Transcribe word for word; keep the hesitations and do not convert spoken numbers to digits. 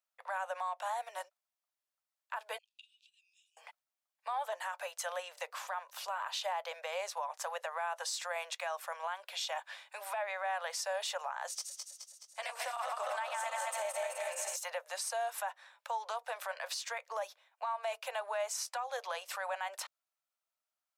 rather more permanent. I'd been more than happy to leave the cramped flat I shared in Bayswater with a rather strange girl from Lancashire who very rarely socialised and who thought a good night's entertainment consisted of the sofa pulled up in front of Strictly while making her way stolidly through an entire